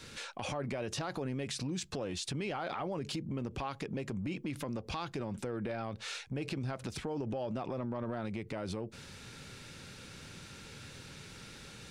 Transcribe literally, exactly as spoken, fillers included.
a hard guy to tackle, and he makes loose plays. To me, I, I want to keep him in the pocket, make him beat me from the pocket on third down, make him have to throw the ball, not let him run around and get guys open.